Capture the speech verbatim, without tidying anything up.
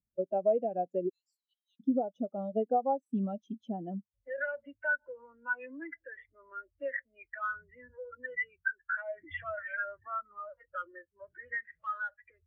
Օտավայր արածելու շրջանակի վարչական ղեկավար Սիմա Չիչյանը։ Հերադիտակ նայում ենք տեսնում ենք տեխնիկան, զինվորների քայլ շարժ բանը, դա մեզ մոտ իրենց պալատք